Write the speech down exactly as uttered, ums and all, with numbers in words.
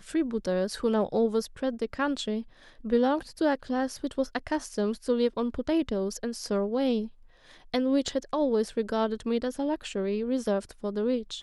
freebooters who now overspread the country belonged to a class which was accustomed to live on potatoes and sour whey, and which had always regarded meat as a luxury reserved for the rich.